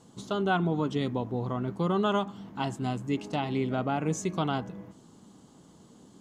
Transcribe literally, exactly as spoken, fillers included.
دوستان در مواجهه با بحران کرونا را از نزدیک تحلیل و بررسی کند.